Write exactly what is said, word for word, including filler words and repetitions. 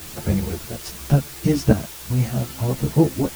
But anyway, that's, that is that. We have all the, oh, what?